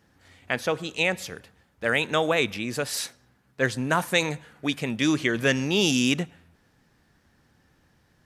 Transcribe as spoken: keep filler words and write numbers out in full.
And so he answered, there ain't no way, Jesus. There's nothing we can do here. The need